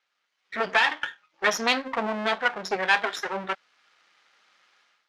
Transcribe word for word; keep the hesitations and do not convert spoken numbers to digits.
Plutarc l'esment com un noble considerat el segon per